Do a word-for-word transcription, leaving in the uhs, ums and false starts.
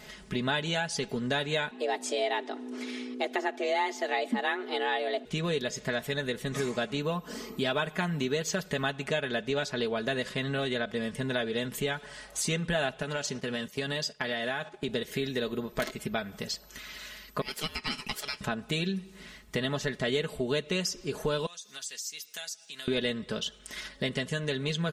primaria, secundaria y bachillerato. Estas actividades se realizarán en horario lectivo y en las instalaciones del centro educativo y abarcan diversas temáticas relativas a la igualdad de género y a la prevención de la violencia, siempre adaptando las intervenciones a la edad y perfil de los grupos participantes. Como infantil, tenemos el taller Juguetes y Juegos no sexistas y no violentos. La intención del mismo es